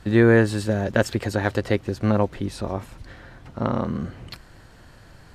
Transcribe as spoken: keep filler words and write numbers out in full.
to do is, is that that's because I have to take this metal piece off. Um,